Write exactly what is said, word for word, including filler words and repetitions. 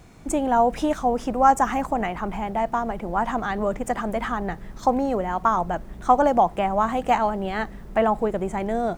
จริงแล้วพี่เขาคิดว่าจะให้คนไหนทำแทนได้ป้าหมายถึงว่าทำอาร์ตเวิร์กที่จะทำได้ทันน่ะเขามีอยู่แล้วเปล่าแบบเขาก็เลยบอกแกว่าให้แกเอาอันเนี้ยไปลองคุยกับดีไซเนอร์